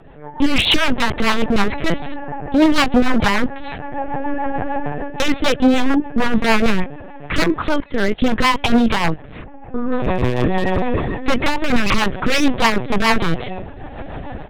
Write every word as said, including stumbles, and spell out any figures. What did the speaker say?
You're sure of that diagnosis? You have no doubts? Is it you? Well then, come closer if you got any doubts. The governor has grave doubts about it.